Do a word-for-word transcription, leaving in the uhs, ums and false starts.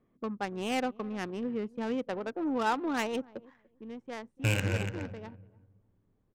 compañeros, con mis amigos, yo decía, oye, ¿te acuerdas cómo jugábamos a esto? Y uno decía, sí, sí, me pegaste.